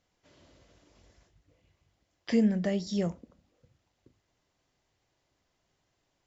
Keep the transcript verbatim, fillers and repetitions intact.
ты надоел